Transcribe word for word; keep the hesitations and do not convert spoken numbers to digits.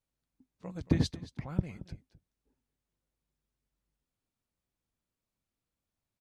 from a distant planet.